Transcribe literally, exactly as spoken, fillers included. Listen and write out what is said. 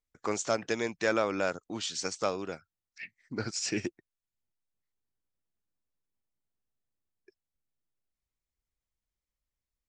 constantemente al hablar. Uy, esa está dura. No sé.